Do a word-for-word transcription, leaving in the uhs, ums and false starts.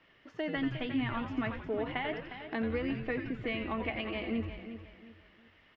Also then taking it onto my forehead and really focusing on getting it in